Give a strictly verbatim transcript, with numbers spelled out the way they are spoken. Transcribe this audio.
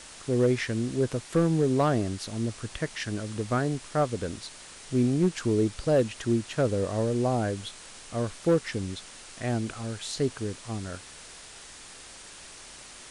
declaration, with a firm reliance on the protection of divine providence, we mutually pledge to each other our lives, our fortunes, and our sacred honor.